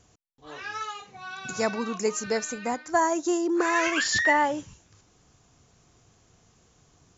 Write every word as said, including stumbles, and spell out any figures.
Я буду для тебя всегда твоей малышкой.